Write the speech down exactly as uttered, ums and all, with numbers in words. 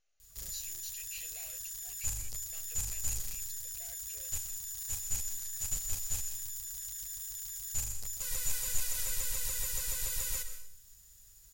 Things used in chill out contribute fundamentally to the character of